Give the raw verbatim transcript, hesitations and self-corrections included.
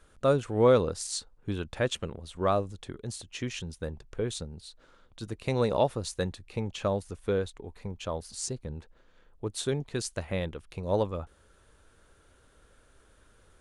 Those royalists whose attachment was rather to institutions than to persons, to the kingly office than to King Charles the First or King Charles the Second, would soon kiss the hand of King Oliver.